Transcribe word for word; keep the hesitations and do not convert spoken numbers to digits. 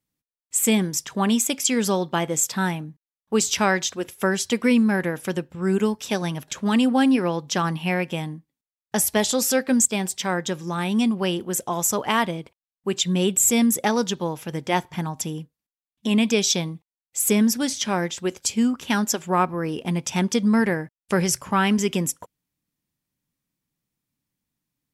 Sims, twenty-six years old by this time, was charged with first-degree murder for the brutal killing of twenty-one-year-old John Harrigan. A special circumstance charge of lying in wait was also added, which made Sims eligible for the death penalty. In addition, Sims was charged with two counts of robbery and attempted murder for his crimes against